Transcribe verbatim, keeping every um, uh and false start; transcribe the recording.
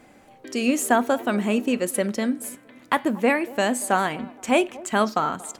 Do you suffer from hay fever symptoms? At the very first sign, take Telfast.